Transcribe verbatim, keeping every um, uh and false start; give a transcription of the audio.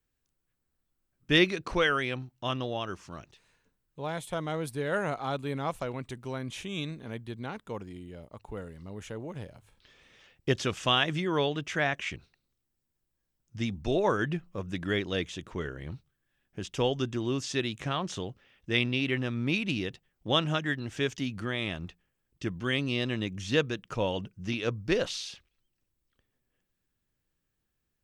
Big aquarium on the waterfront. The last time I was there, uh, oddly enough, I went to Glen Sheen, and I did not go to the uh, aquarium. I wish I would have. It's a five-year-old attraction. The board of the Great Lakes Aquarium has told the Duluth City Council they need an immediate one hundred fifty grand to bring in an exhibit called The Abyss.